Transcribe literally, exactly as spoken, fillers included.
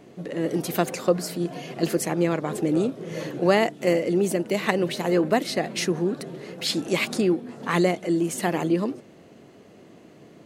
انتفاضة الخبز في ألف وتسعمائة وأربعة وثمانين، والميزة متاعها أنه باش يعطيو برشا شهود باش يحكيوا على اللي صار عليهم.